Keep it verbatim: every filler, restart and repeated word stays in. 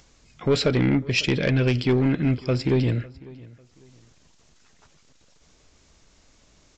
Außerdem besteht eine Region in Brasilien.